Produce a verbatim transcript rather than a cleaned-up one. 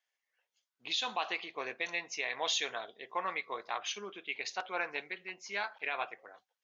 Gizon batekiko dependentzia emozional, ekonomiko eta absolututik estatuaren dependentzia erabatekora.